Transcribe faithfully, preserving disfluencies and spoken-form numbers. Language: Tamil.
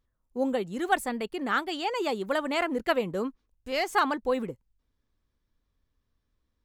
உங்கள் இருவர் சண்டைக்கு நாங்க ஏனைய்யா இவ்வளவு நேரம் நிற்க வேண்டும்? பேசாமல் போய்விடு.